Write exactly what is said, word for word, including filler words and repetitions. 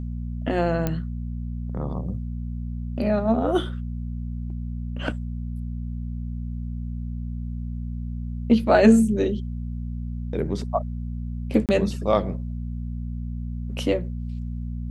Äh, Ja. ja. Ich weiß es nicht. Ja, du musst, Gib du mir einen musst Tipp. fragen. Okay.